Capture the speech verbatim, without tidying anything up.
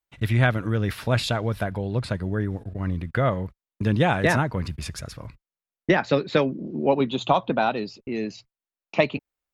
if you haven't really fleshed out what that goal looks like or where you're wanting to go, then yeah, it's yeah. not going to be successful. Yeah. So, so what we've just talked about is, is taking